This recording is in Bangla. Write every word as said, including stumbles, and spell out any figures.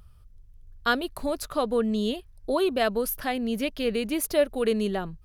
আমি খোঁজখবর নিয়ে ওই ব্যবস্থায় নিজেকে রেজিস্টার করে নিলাম।